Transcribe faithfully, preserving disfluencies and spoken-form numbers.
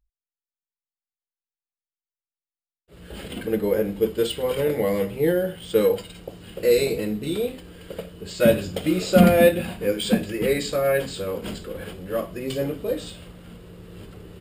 I'm going to go ahead and put this one in while I'm here. So A and B. This side is the B side, the other side is the A side, so let's go ahead and drop these into place.